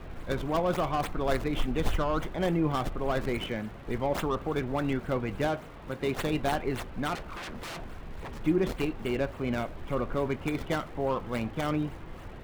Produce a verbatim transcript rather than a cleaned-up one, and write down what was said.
as well as a hospitalization discharge and a new hospitalization. They've also reported one new COVID death, but they say that is not due to state data cleanup. Total COVID case count for Blaine County,